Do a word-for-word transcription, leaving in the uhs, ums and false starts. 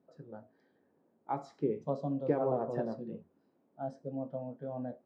আছেন না। আজকে কেমন আছেন আপনি? আজকে মোটামুটি অনেক